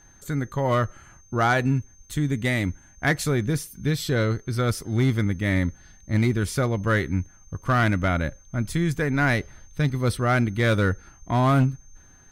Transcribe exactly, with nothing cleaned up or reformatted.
in the car riding to the game. Actually, this this show is us leaving the game and either celebrating or crying about it. On Tuesday night, think of us riding together on